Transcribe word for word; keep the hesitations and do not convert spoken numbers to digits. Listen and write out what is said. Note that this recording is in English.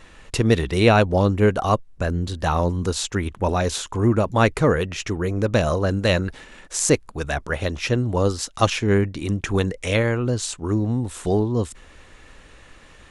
Timidity, I wandered up and down the street while I screwed up my courage to ring the bell, and then, sick with apprehension, was ushered into an airless room full of